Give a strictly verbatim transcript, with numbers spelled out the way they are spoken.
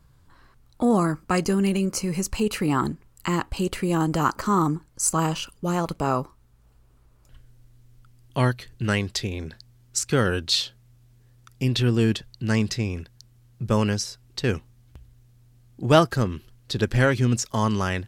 or by donating to his Patreon at patreon.com slash wildbow. Arc nineteen, Scourge. Interlude nineteen, Bonus two. Welcome to the Parahumans Online